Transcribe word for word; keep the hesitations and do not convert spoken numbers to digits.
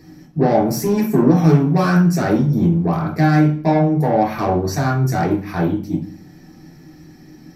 黃師傅去灣仔賢華街幫個後生仔睇碟